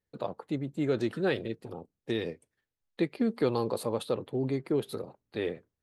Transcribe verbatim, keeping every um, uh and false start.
ょっとアクティビティができないねってなって、で、急遽なんか探したら陶芸教室があって、